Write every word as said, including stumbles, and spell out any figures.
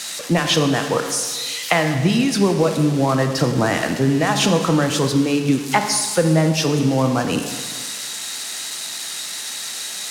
national networks. And these were what you wanted to land. The national commercials made you exponentially more money.